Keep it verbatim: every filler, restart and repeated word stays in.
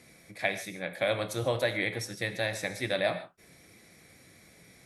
开心的，可能我们之后再约一个时间再详细的聊。